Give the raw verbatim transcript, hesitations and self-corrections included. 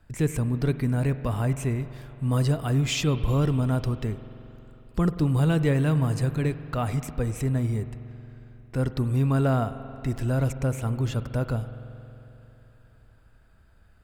तिचे समुद्रकिनारे पाहायचे माझ्या आयुष्यभर मनात होते. पण तुम्हाला द्यायला माझ्याकडे काहीच पैसे नाहीयेत, तर तुम्ही मला तिथला रस्ता सांगू शकता का?